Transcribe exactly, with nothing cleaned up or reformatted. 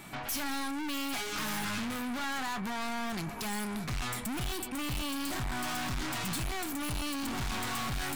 Tell me I know what I want again. Meet me, give me